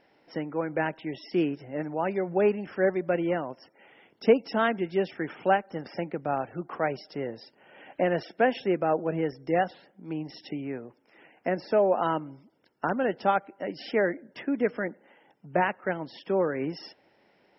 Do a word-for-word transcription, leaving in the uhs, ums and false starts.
and going back to your seat. And while you're waiting for everybody else, take time to just reflect and think about who Christ is, and especially about what His death means to you. And so um, I'm going to talk, share two different background stories